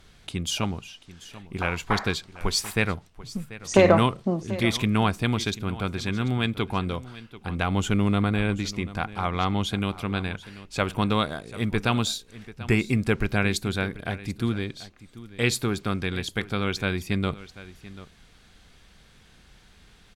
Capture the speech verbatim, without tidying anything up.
quién somos. Y la respuesta es, pues cero. Cero. No, es que no hacemos esto. Entonces, en el momento cuando andamos en una manera distinta, hablamos en otra manera, ¿sabes? Cuando empezamos a interpretar estas actitudes, esto es donde el espectador está diciendo,